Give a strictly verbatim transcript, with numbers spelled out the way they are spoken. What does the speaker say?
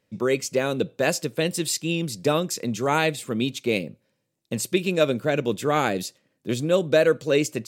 breaks down the best defensive schemes, dunks, and drives from each game. And speaking of incredible drives, there's no better place to